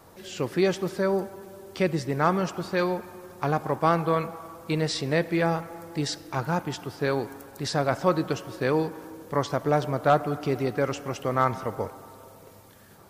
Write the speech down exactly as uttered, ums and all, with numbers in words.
της σοφίας του Θεού και της δυνάμεως του Θεού, αλλά προπάντων είναι συνέπεια της αγάπης του Θεού, της αγαθότητας του Θεού προς τα πλάσματά Του και ιδιαιτέρως προς τον άνθρωπο.